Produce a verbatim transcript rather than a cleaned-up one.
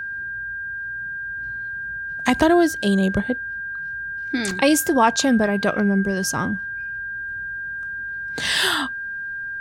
I thought it was A Neighborhood. Hmm. I used to watch him, but I don't remember the song.